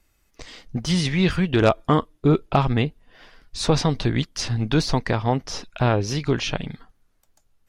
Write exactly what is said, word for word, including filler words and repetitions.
dix-huit rue de la un E Armée, soixante-huit, deux cent quarante à Sigolsheim